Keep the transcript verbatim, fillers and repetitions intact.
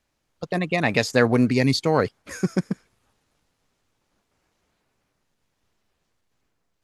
But then again, I guess there wouldn't be any story.